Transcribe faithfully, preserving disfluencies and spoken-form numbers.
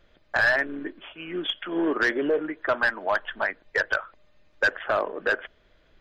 And he used to regularly come and watch my theater. That's how, that's